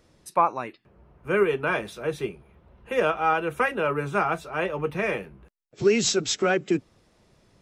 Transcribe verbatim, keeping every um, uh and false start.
Spotlight. Very nice, I think. Here are the final results I obtained. Please subscribe to